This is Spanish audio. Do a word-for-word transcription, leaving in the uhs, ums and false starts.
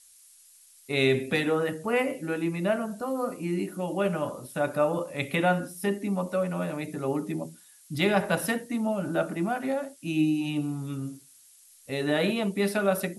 Eh, pero después lo eliminaron todo y dijo, bueno, se acabó, es que eran séptimo, octavo y noveno, viste, lo último. Llega hasta séptimo la primaria y mm, eh, de ahí empieza la secundaria.